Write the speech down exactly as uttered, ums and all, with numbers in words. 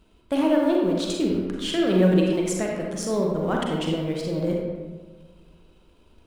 They had a language, too. Surely nobody can expect that the soul of the Watchman should understand it.